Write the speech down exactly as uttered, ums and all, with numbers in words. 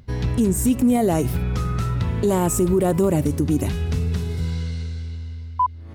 Insignia Life, la aseguradora de tu vida.